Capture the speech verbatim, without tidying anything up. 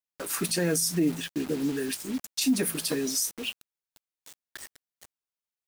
fırça yazısı değildir. Bir de bunu belirteyim. Çince fırça yazısıdır.